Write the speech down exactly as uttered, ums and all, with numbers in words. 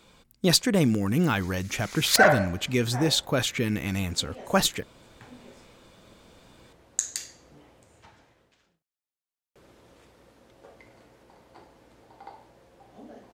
Yesterday morning I read chapter seven, which gives this question and answer question.